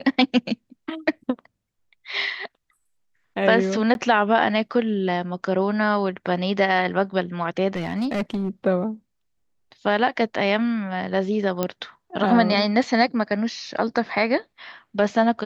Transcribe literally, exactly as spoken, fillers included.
بس ايوه. ونطلع بقى ناكل مكرونة والبانيه، ده الوجبة المعتادة يعني. اكيد طبعا. فلا كانت أيام لذيذة برضو، رغم ان يعني اه. الناس هناك ما كانوش ألطف حاجة. بس أنا